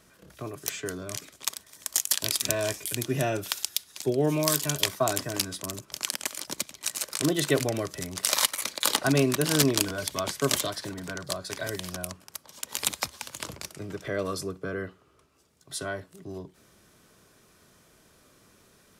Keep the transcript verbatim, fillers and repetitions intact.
Don't know for sure, though. Next pack. I think we have four more, count or five, counting this one. Let me just get one more pink. I mean, this isn't even the best box. Purple Shock's going to be a better box. Like, I already know. I think the parallels look better. I'm sorry. A little...